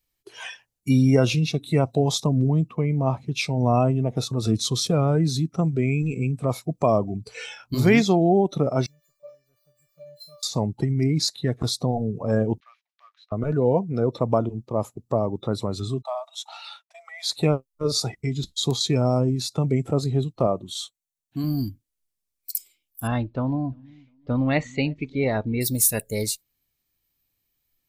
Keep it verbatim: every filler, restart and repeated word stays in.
E a gente aqui aposta muito em marketing online, na questão das redes sociais e também em tráfego pago. Uhum. Vez ou outra, a gente faz essa diferenciação. Tem mês que a questão, é, o tráfego pago está melhor, né? O trabalho no tráfego pago traz mais resultados. Tem mês que as redes sociais também trazem resultados. Hum. Ah, então não, então não é sempre que é a mesma estratégia.